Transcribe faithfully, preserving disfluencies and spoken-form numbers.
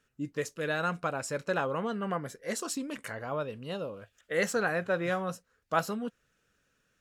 y te esperaran para hacerte la broma, no mames, eso sí me cagaba de miedo, güey. Eso la neta, digamos, pasó mucho